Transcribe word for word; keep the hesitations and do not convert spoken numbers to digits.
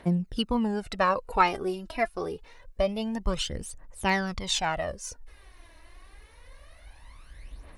and people moved about quietly and carefully, bending the bushes, silent as shadows.